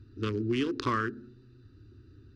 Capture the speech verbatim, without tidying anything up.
the wheel part